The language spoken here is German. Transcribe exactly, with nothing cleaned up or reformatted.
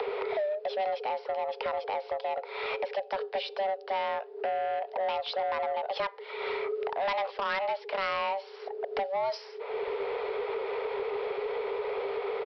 Ich will nicht essen gehen, ich kann nicht essen gehen. Es gibt doch bestimmte äh, Menschen in meinem Leben. Ich habe meinen Freundeskreis bewusst